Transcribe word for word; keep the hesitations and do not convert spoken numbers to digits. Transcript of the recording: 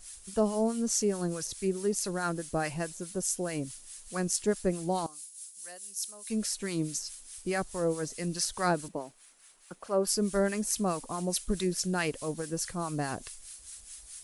The hole in the ceiling was speedily surrounded by heads of the slain, whence dripping long, red and smoking streams. The uproar was indescribable. A close and burning smoke almost produced night over this combat.